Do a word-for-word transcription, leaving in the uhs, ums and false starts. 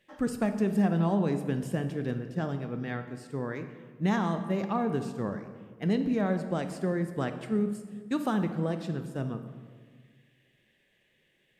Perspectives haven't always been centered in the telling of America's story. Now they are the story. In N P R's Black Stories, Black Truths, you'll find a collection of some of